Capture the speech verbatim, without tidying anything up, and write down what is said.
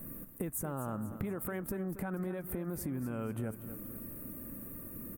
It's um Peter Frampton kind of made it famous, even though Jeff